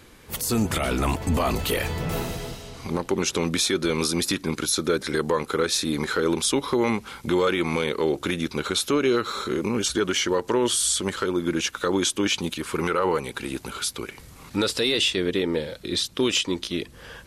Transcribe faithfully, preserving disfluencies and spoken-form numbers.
в Центральном банке. Напомню, что мы беседуем с заместителем председателя Банка России Михаилом Суховым. Говорим мы о кредитных историях. Ну и следующий вопрос, Михаил Игоревич, каковы источники формирования кредитных историй? В настоящее время источники